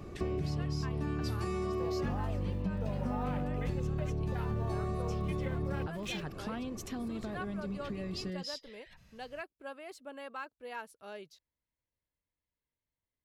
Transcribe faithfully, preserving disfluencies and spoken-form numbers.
I've also had clients tell me about their endometriosis. जगत में नगरक प्रवेश बनयबाक प्रयास अछि।